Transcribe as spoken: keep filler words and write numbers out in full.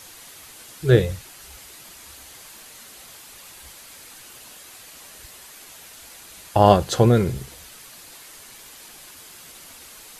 네. 아 저는